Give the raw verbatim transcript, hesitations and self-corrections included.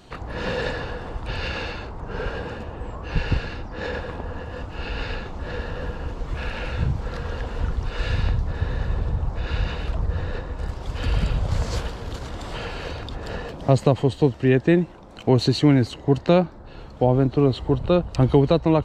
Asta a fost tot, prieteni. O sesiune scurtă, o aventură scurtă. Am căutat în lac